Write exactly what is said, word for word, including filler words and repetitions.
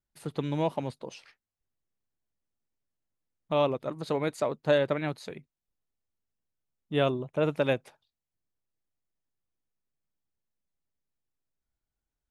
ألف وتمنمية وخمستاشر. غلط، ألف وسبعمية وتمانية وتسعين. يلا تلاتة تلاتة.